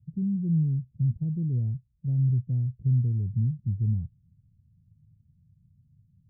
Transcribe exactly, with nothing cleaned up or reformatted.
फिन जोंनि हेंथा दोलोआ रां रुपा धोन दौलतनि बिगोमा।